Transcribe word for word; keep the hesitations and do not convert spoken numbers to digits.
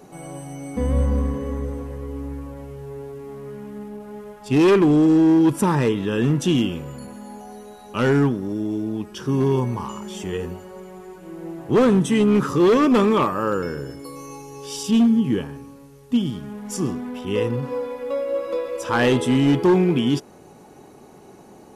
结庐在人境，而无车马喧。问君何能尔？心远地自偏。采菊东篱。